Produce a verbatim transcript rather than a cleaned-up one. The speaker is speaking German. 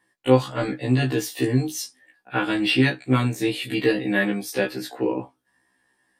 Doch am Ende des Films arrangiert man sich wieder in einem Status quo.